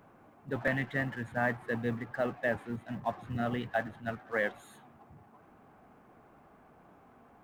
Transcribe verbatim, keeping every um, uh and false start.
The penitent recites a biblical passage and optionally additional prayers.